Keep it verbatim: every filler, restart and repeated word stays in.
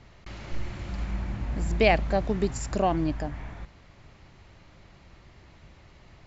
сбер как убить скромника